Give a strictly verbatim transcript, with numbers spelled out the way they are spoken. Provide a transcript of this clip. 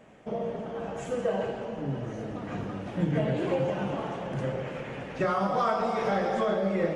是的。嗯。很厉害讲话。讲话厉害，专业。